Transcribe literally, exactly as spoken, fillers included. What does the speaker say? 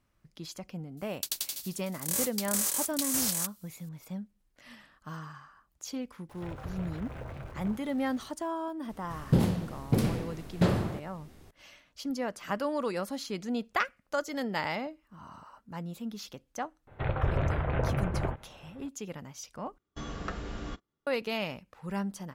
듣기 시작했는데 이젠 안 들으면 허전하네요. 웃음 웃음. 아, 칠구구이 님 안 들으면 허전하다는 거 이거 느끼는데요. 심지어 자동으로 여섯 시에 눈이 딱 떠지는 날 어, 많이 생기시겠죠? 그래도 기분 좋게 일찍 일어나시고 서로에게 보람찬